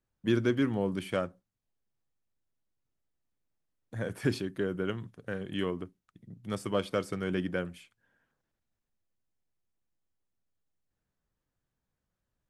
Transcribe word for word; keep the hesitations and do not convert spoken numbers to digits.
Birde bir mi oldu şu an? Teşekkür ederim. Ee, iyi oldu. Nasıl başlarsan öyle gidermiş.